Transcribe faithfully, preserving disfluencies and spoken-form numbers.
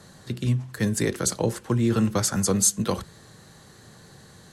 können Sie etwas aufpolieren, was ansonsten doch